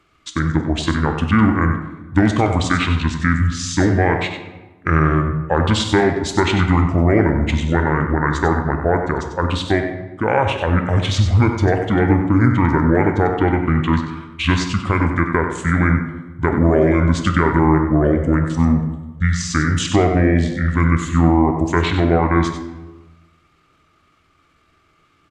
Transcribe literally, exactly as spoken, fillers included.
things that we're setting out to do. And those conversations just gave me so much. And I just felt, especially during Corona, which is when I when I started my podcast, I just felt, gosh, I, I just want to talk to other painters. I want to talk to other painters just to kind of get that feeling that we're all in this together and we're all going through these same struggles, even if you're a professional artist.